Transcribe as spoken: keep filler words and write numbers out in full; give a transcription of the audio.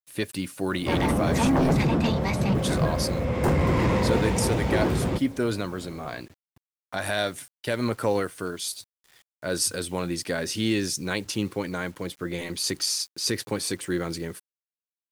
fifty, forty, eighty-five shooting, which is awesome. So they, so the guys, keep those numbers in mind. I have Kevin McCullough first as as one of these guys. He is nineteen point nine points per game, six six point six rebounds a game,